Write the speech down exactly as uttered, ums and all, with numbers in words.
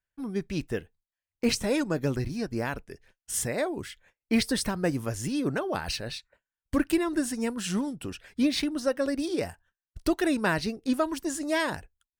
Chamo-me Peter. Esta é uma galeria de arte. Céus! Isto está meio vazio, não achas? Por que não desenhamos juntos e enchemos a galeria? Toca na imagem e vamos desenhar.